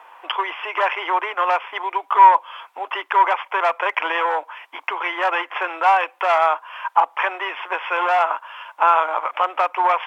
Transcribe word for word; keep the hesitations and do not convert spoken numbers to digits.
Goizigarri hori nola Zibuduko mutiko gazte batek, Leo Iturria deitzen da, eta aprendiz bezala uh, fantatua